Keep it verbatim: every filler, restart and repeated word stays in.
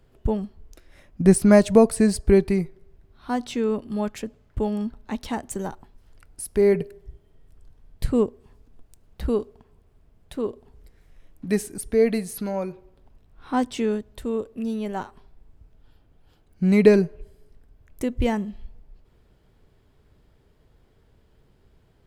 Pung. This matchbox is pretty. Hachu motrit pung akatzla. Spade. Two. Two. Two. This spade is small. Hachu tu ningila. Needle. Tupian.